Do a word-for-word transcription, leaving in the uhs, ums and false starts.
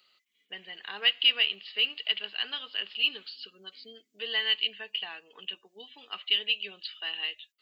Wenn sein Arbeitgeber ihn zwingt, etwas anderes als Linux zu benutzen, will Lennart ihn verklagen, unter Berufung auf die Religionsfreiheit.